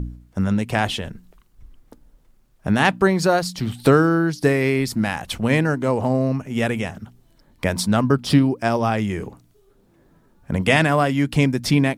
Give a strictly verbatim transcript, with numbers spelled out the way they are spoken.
and then they cash in. And that brings us to Thursday's match. Win or go home yet again against number two L I U. And again, L I U came to Teaneck